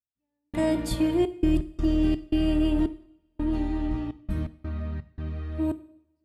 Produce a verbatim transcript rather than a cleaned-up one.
的剧情。